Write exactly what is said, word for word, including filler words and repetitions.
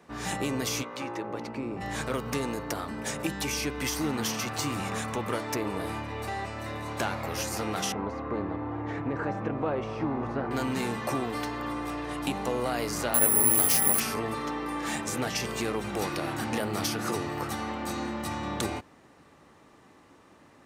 І наші діти, батьки, родини там, і ті, що пішли на щиті, побратими, також за нашими спинами. Нехай стрибає щуза на неї кут, і палає заревом наш маршрут. Значить, є робота для наших рук.